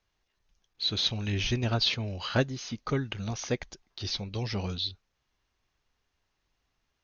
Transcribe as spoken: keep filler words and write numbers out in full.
Ce sont les générations radicicoles de l'insecte qui sont dangereuses.